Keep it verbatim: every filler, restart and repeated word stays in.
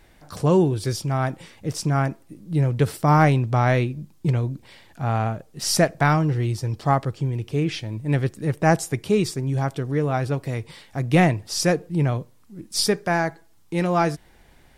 closed. It's not, it's not, you know, defined by, you know, uh, set boundaries and proper communication. And if it, if that's the case, then you have to realize, okay, again, set, you know, sit back, analyze,